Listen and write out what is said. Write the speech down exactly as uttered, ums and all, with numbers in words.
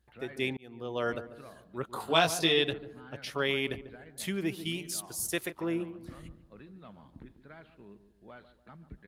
that Damian Lillard requested a trade to the Heat specifically.